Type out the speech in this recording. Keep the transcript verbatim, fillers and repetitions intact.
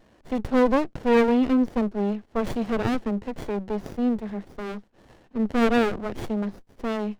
She told it clearly and simply, for she had often pictured this scene to herself, and thought out what she must say.